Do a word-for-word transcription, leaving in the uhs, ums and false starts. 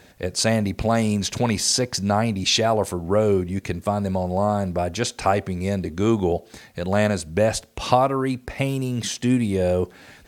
at Sandy Plains, twenty-six ninety Shallowford Road. You can find them online by just typing into Google Atlanta's best pottery painting studio.